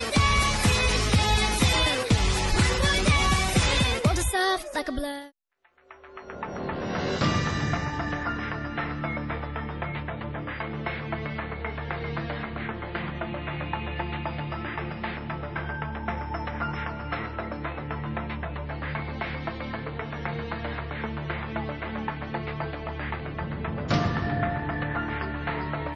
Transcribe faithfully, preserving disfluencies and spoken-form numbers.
Roll just soft like a blur.